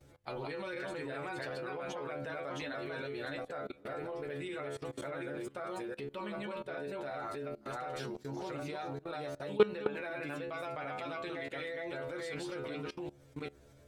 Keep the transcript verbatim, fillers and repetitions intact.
Al gobierno de Castilla-La Mancha se lo vamos a plantear también a nivel estatal. Queremos pedir a los funcionarios del Estado que tomen cuenta de esta, de esta resolución judicial y actúen de manera anticipada para que no tengan que perderse mucho tiempo